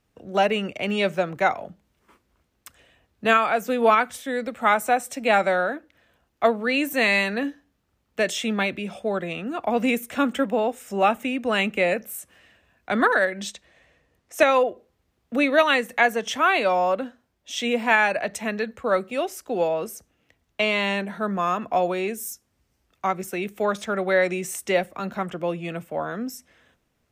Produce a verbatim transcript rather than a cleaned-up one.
letting any of them go. Now, as we walked through the process together, a reason that she might be hoarding all these comfortable, fluffy blankets emerged. So we realized as a child, she had attended parochial schools, and her mom always, obviously, forced her to wear these stiff, uncomfortable uniforms.